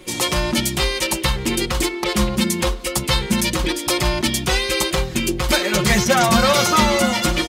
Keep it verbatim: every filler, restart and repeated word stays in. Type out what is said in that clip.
Pero qué sabroso.